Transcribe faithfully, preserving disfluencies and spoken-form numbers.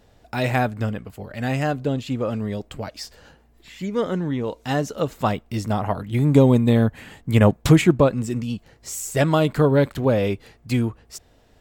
I have done it before, and I have done Shiva Unreal twice. Shiva Unreal as a fight is not hard. You can go in there, you know, push your buttons in the semi-correct way, do